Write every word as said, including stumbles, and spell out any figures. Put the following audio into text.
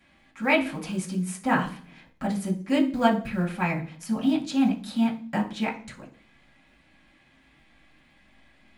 Dreadful tasting stuff, but it's a good blood purifier, so Aunt Janet can't object to it.